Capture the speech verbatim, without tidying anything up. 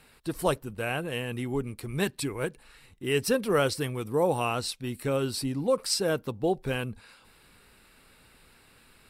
deflected that, and he wouldn't commit to it. It's interesting with Rojas because he looks at the bullpen